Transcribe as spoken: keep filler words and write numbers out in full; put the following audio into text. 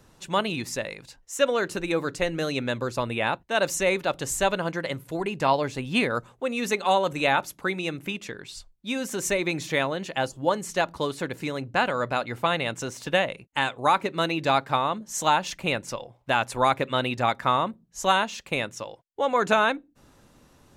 much money you saved. Similar to the over ten million members on the app that have saved up to seven hundred forty dollars a year when using all of the app's premium features. Use the Savings Challenge as one step closer to feeling better about your finances today at rocketmoney.com slash cancel. That's rocketmoney.com slash cancel. One more time.